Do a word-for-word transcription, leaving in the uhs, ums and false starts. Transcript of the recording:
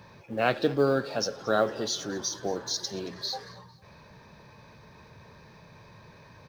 Magdeburg has a proud history of sports teams.